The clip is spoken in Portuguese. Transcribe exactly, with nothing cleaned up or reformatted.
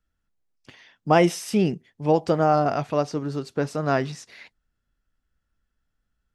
Mas sim, voltando a, a falar sobre os outros personagens.